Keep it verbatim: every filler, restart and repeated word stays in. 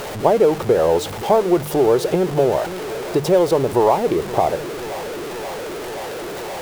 white oak barrels, hardwood floors, and more. Details on the variety of product